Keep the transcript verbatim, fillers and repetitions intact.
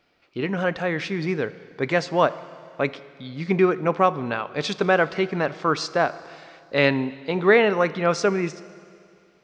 You didn't know how to tie your shoes either. But guess what? Like, you can do it no problem now. It's just a matter of taking that first step. And and granted, like, you know, some of these